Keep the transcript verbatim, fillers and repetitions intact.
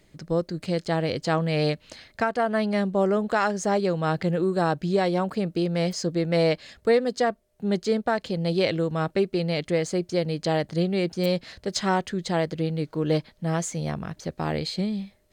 သဘောတူခဲ့ကြတဲ့အကြောင်းနဲ့ကာတာနိုင်ငံဘောလုံးကားစားရုံမှာကနဦးကဘီယာရောင်းခွင့်ပေးမယ်ဆိုပေမဲ့ပွဲမကျမကျင်းပခင်နှစ်ရက်အလိုမှာပိတ်ပင်တဲ့အတွက်စိတ်ပြက်နေကြတဲ့သတင်းတွေအပြင်တခြားထူးခြားတဲ့သတင်းတွေကိုလည်းနားဆင်ရမှာဖြစ်ပါတယ်ရှင်